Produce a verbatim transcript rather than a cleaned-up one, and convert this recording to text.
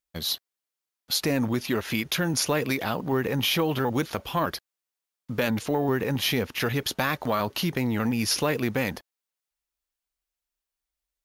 Stand with your feet turned slightly outward and shoulder width apart. Bend forward and shift your hips back while keeping your knees slightly bent.